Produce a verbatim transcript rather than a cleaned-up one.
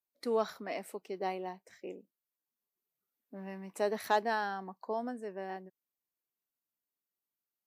בטוח מאיפה כדאי להתחיל. ומצד אחד המקום הזה